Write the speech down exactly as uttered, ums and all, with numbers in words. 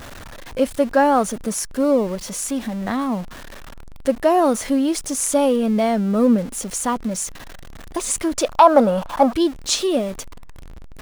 If the girls at the school were to see her now, the girls who used to say in their moments of sadness, "Let us go to Emily and be cheered,"